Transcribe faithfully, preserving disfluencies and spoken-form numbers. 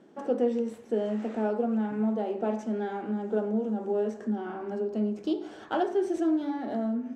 To też jest taka ogromna moda i parcie na, na glamour, na błysk, na, na złote nitki, ale w tym sezonie